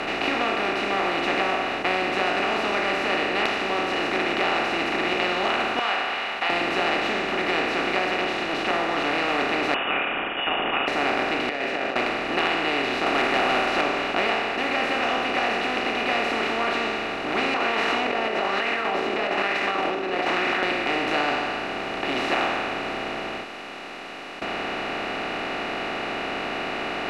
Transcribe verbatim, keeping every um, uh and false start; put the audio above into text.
Cubone doing tomorrow when you check out. And uh, then also, like I said, next month is going to be Galaxy. It's going to be a lot of fun. And uh, it should be pretty good. So if you guys are interested in Star Wars or Halo or things like that, sign up. I think you guys have like nine days or something like that left. So uh, yeah, there you guys have it. I hope you guys enjoyed. Thank you guys so much for watching. We will see you guys later. We'll see you guys next month with the next movie crate. And uh, peace out.